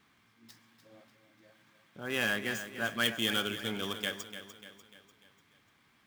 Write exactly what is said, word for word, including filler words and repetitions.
Oh yeah, I guess that might be another thing to look at.